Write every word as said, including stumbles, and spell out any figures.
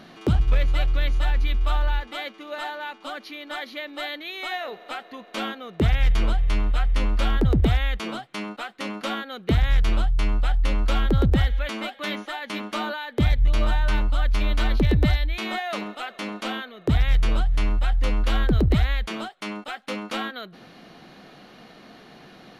Foi sequência de pau lá dentro, ela continua gemendo e eu catucando dentro, catucando dentro, catucando dentro, catucando dentro. Foi sequência de pau lá dentro, ela continua gemendo e eu catucando dentro, catucando dentro, catucando dentro.